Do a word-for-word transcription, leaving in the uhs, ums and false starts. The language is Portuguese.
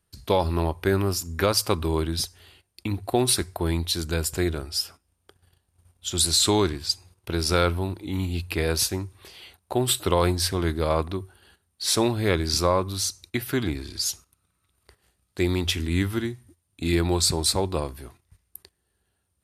se tornam apenas gastadores inconsequentes desta herança. Sucessores preservam e enriquecem, constroem seu legado, são realizados e felizes. Têm mente livre e emoção saudável.